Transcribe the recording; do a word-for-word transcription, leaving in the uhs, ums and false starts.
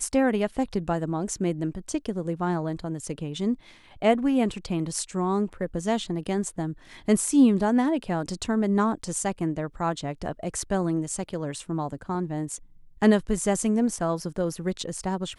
dexterity affected by the monks made them particularly violent on this occasion, Edwy entertained a strong prepossession against them, and seemed on that account determined not to second their project of expelling the seculars from all the convents, and of possessing themselves of those rich establishments